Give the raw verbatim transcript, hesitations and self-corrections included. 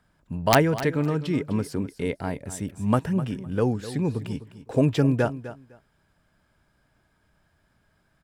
biotechnology ꯑꯃꯁꯨꯡ A I ꯑꯁꯤ ꯃꯊꯪꯒꯤ ꯂꯧꯎ ꯁꯤꯡꯎꯕꯒꯤ ꯈꯣꯡꯖꯪꯗ